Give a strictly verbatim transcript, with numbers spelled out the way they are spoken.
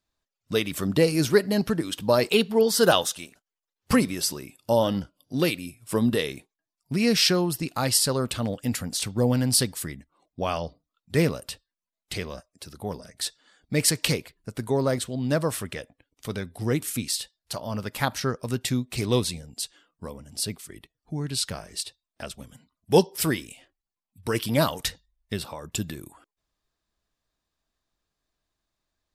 Lady from Day is written and produced by April Sadowski. Previously on Lady from Day. Leah shows the ice cellar tunnel entrance to Rowan and Siegfried, while Dalet, Tayla to the Gorlags, makes a cake that the Gorlags will never forget for their great feast to honor the capture of the two Kalosians, Rowan and Siegfried, who are disguised as women. Book three. Breaking out is hard to do.